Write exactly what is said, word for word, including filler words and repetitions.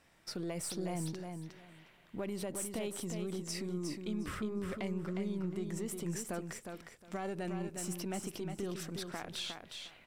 so less land. land. What is at what stake is, at stake is really is to, really to improve, improve and green, and green the existing, existing stock, stock rather than, rather than systematically build from, build from scratch. scratch.